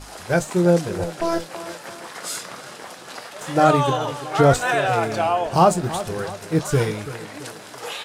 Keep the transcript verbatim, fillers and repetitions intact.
The rest of them, it's not even just a positive story. It's a